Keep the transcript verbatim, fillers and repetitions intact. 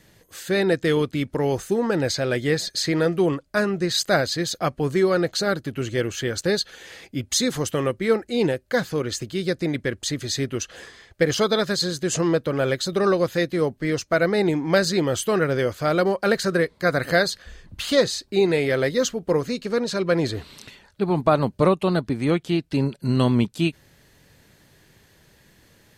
Φαίνεται ότι οι προωθούμενες αλλαγές συναντούν αντιστάσεις από δύο ανεξάρτητους γερουσιαστές, η ψήφος των οποίων είναι καθοριστική για την υπερψήφισή τους. Περισσότερα θα συζητήσουμε με τον Αλέξανδρο Λογοθέτη, ο οποίος παραμένει μαζί μας στον ραδιοθάλαμο. Αλέξανδρε, καταρχάς, ποιες είναι οι αλλαγές που προωθεί η κυβέρνηση Αλμπανίζη? Λοιπόν, πάνω πρώτον επιδιώκει την νομική